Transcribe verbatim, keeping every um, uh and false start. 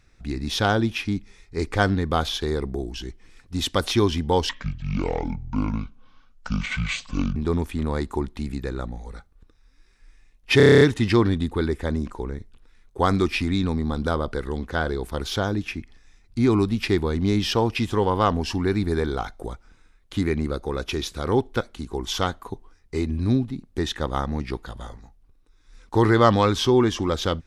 vie di salici e canne basse erbose, di spaziosi boschi di alberi che si stendono fino ai coltivi della mora. Certi giorni di quelle canicole, quando Cirino mi mandava per roncare o far salici, io lo dicevo ai miei soci, trovavamo sulle rive dell'acqua, chi veniva con la cesta rotta, chi col sacco, e nudi pescavamo e giocavamo. Correvamo al sole sulla sabbia